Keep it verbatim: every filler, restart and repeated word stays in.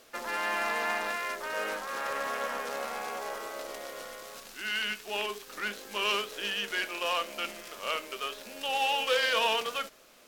It was Christmas Eve in London, and the snow lay on the